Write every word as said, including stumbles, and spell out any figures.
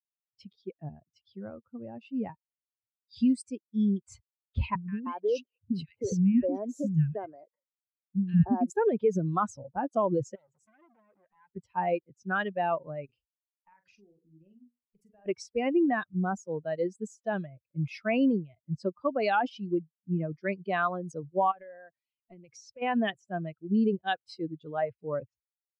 uh, Takiro Kobayashi, yeah, he used to eat cabbage to expand his stomach. Mm-hmm. Um, his stomach is a muscle. That's all this is. It's not about your appetite. It's not about like actual eating. It's about expanding that muscle that is the stomach and training it. And so Kobayashi would, you know, drink gallons of water and expand that stomach leading up to the July fourth